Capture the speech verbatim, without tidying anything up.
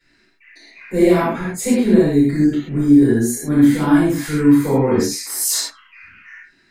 They are particularly good weavers when flying through forests.